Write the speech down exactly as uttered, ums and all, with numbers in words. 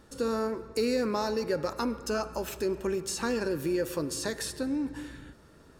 Der ehemalige Beamte auf dem Polizeirevier von Sexton